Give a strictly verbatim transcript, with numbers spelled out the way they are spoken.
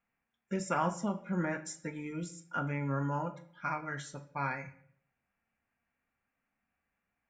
This also permits the use of a remote power supply.